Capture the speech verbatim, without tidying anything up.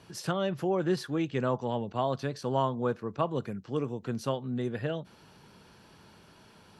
It's time for This Week in Oklahoma Politics, along with Republican political consultant Neva Hill.